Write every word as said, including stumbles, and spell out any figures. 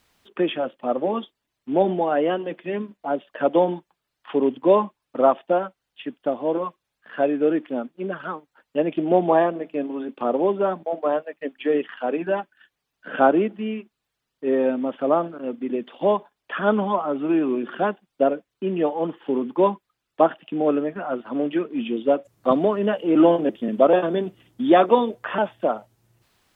پیش از پرواز ما معین میکنیم از کدام فرودگاه رفته چیپته ها رو خریداری کنیم. این هم یعنی که ما معین میکنیم روز پرواز، ما معین میکنیم جای خرید خریدی مثلا بلیط ها تنها از روی روی خط در این یا آن فرودگاه وقتی که معلومه میکنیم از همونجا اجازت و ما اینا اعلان میکنیم. برای همین یگان کس